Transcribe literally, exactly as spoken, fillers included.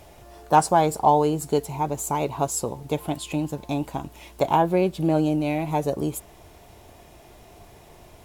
That's why it's always good to have a side hustle, different streams of income. The average millionaire has at least